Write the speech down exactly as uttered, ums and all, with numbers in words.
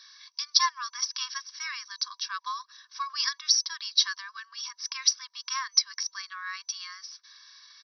In general, this gave us very little trouble, for we understood each other when we had scarcely began to explain our ideas.